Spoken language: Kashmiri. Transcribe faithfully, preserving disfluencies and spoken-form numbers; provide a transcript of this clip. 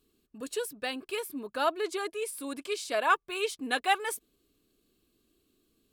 بہٕ چھس بینٛک کس مقابلہٕ جٲتی سود کہ شرح پیش نہٕ کرنس پیٹھ ناراض۔